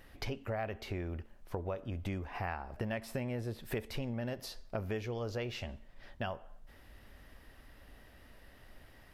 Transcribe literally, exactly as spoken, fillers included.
Take gratitude for what you do have. The next thing is, is fifteen minutes of visualization. Now,